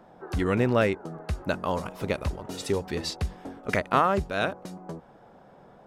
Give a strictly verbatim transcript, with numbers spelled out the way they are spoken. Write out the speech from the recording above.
You're running late. No, alright, forget that one. It's too obvious. Okay, I bet